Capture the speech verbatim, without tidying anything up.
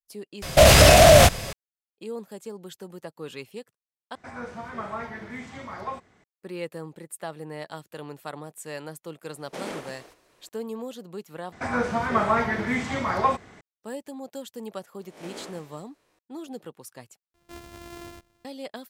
полностью из... И он хотел бы, чтобы такой же эффект... При этом представленная автором информация настолько разноплановая, что не может быть в рав... Поэтому то, что не подходит лично вам, нужно пропускать. Далее автор